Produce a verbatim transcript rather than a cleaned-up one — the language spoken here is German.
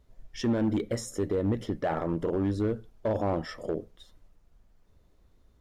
Schimmern die Äste der Mitteldarmdrüse orangerot.